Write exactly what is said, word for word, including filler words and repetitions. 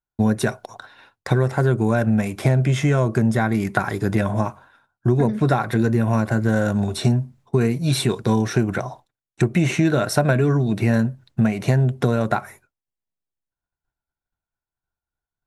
他说他在国外每天必须要跟家里打一个电话，如果不嗯，打这个电话，他的母亲会一宿都睡不着，就必须的，三百六十五天每天都要打一个。